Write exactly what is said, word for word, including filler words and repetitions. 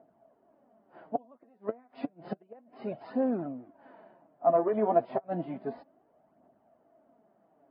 Well, look at his reaction to the empty tomb. And I really want to challenge you to